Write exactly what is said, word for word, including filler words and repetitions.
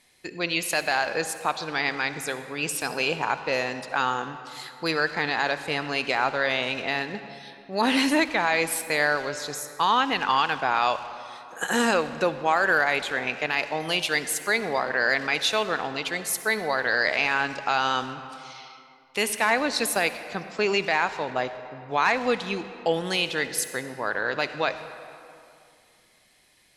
When you said that, this popped into my mind because it recently happened. Um, we were kind of at a family gathering, and one of the guys there was just on and on about uh, the water I drink, and I only drink spring water, and my children only drink spring water. And um, this guy was just like completely baffled. Like, why would you only drink spring water? Like, what?